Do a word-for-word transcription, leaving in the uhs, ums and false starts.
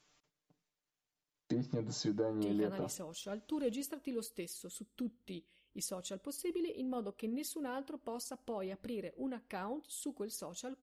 Pесня «До свидания, lето». Canali social. Tu registrati lo stesso su tutti i social possibili in modo che nessun altro possa poi aprire un account su quel social